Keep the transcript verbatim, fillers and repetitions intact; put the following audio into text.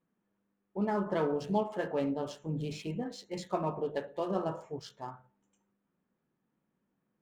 Un altre ús molt freqüent dels fungicides és com a protector de la fusta.